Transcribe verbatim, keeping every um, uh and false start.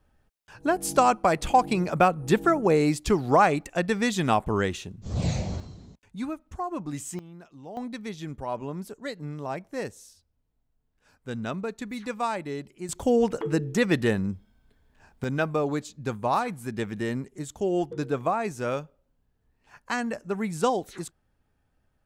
Let's start by talking about different ways to write a division operation. You have probably seen long division problems written like this. The number to be divided is called the dividend. The number which divides the dividend is called the divisor, and the result is